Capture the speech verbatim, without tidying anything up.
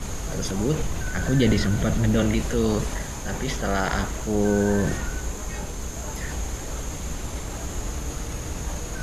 tersebut aku jadi sempat ngedown gitu. Tapi setelah aku